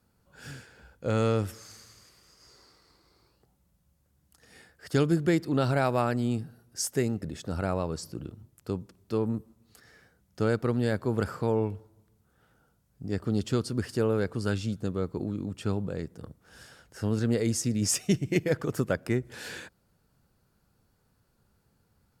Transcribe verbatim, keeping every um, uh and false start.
Uh, chtěl bych být u nahrávání Sting, když nahrává ve studiu. To, to, to je pro mě jako vrchol jako něčeho, co bych chtěl jako zažít nebo jako u, u čeho být. No. Samozřejmě A C D C, jako to taky.